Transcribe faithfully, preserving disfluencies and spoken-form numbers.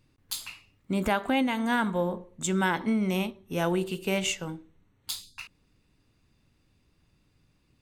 Nitakwenda ng'ambo Jumanne ya wiki kesho.